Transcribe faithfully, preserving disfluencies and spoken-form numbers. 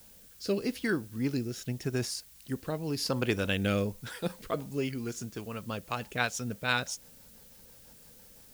So if you're really listening to this, you're probably somebody that I know, probably who listened to one of my podcasts in the past.